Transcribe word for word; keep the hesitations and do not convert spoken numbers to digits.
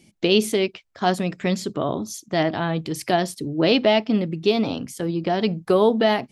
basic cosmic principles that I discussed way back in the beginning. So you got to go back